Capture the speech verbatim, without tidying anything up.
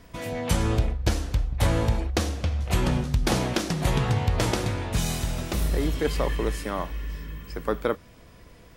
Aí o pessoal falou assim, ó, você pode